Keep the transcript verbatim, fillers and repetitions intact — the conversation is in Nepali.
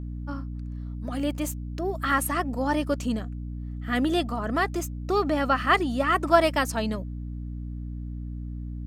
मैले त्यस्तो आशा गरेको थिइनँ। हामीले घरमा त्यस्तो व्यवहार याद गरेका छैनौँ।